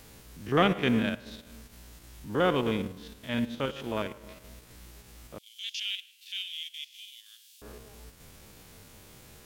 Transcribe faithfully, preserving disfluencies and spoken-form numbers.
drunkenness, revelings, and such like,